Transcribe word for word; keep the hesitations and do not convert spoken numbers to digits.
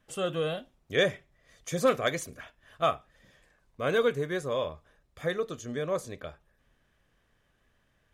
써야 돼? 예, 최선을 다하겠습니다. 아, 만약을 대비해서 파일럿도 준비해 놓았으니까